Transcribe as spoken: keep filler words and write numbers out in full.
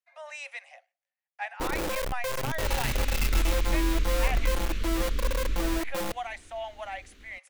believe in him, and I give my entire life to defend him because of what I saw and what I experienced.